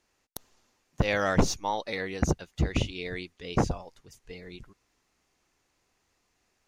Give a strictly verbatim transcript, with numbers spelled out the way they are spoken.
There are small areas of tertiary basalt with buried rocks.